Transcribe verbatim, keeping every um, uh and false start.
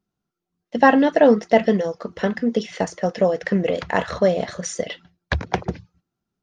Dyfarnodd rownd derfynol Cwpan Cymdeithas Pêl-droed Cymru ar chwe achlysur.